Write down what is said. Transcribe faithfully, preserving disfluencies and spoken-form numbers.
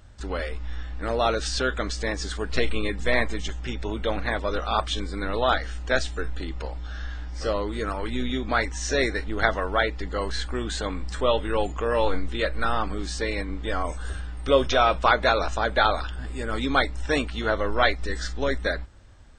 way. In a lot of circumstances, we're taking advantage of people who don't have other options in their life, desperate people. So, you know, you, you might say that you have a right to go screw some twelve-year-old girl in Vietnam who's saying, you know, blowjob, five dollar, five dollar. You know, you might think you have a right to exploit that